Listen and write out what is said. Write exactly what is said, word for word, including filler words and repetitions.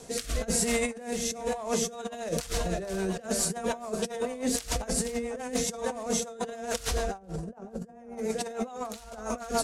اسیر شما شده دل دست ما که نیست اسیر شما شده از لحظه‌ای که با حرمت